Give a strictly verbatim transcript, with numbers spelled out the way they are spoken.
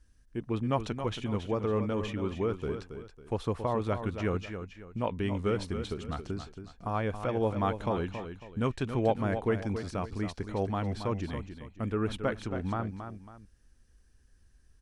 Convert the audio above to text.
It was not a question of whether or no she was worth it, for so far as I could judge, not being versed in such matters, I, a fellow of my college, noted for what my acquaintances are pleased to call my misogyny, and a respectable man.